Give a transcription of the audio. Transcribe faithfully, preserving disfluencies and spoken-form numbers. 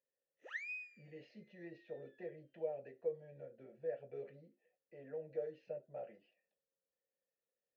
Il est situé sur le territoire des communes de Verberie et Longueuil-Sainte-Marie.